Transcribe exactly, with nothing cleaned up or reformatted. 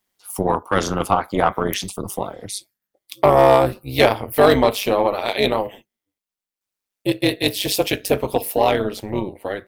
for president of hockey operations for the Flyers. Uh, yeah, very much so. And I, you know, it, it it's just such a typical Flyers move, right?